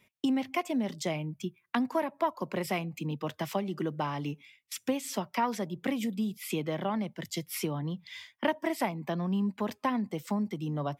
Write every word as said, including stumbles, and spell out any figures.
I mercati emergenti, ancora poco presenti nei portafogli globali, spesso a causa di pregiudizi ed erronee percezioni, rappresentano un'importante fonte di innovazione